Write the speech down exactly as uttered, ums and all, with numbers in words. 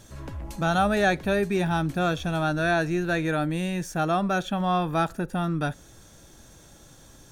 به نام یکتای بی همتا. شنونده‌های عزیز و گرامی، سلام بر شما، وقتتان بخیر.